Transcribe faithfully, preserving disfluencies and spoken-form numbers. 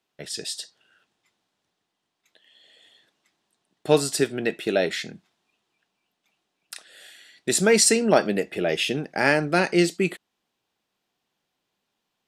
racist. Positive manipulation. This may seem like manipulation, and that is because